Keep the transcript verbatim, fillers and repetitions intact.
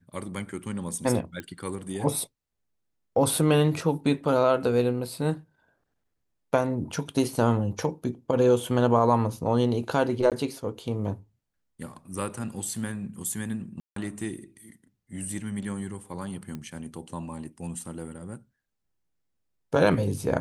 Artık ben kötü oynamasını Yani istedim. Belki kalır diye. Os Osimhen'in çok büyük paralarda verilmesini ben çok da istemem. Yani çok büyük paraya Osimhen'e bağlanmasın. Onun yerine Icardi gelecekse okeyim ben. Ya zaten Osimhen, Osimhen'in maliyeti yüz yirmi milyon euro falan yapıyormuş. Yani toplam maliyet bonuslarla beraber. Veremeyiz ya.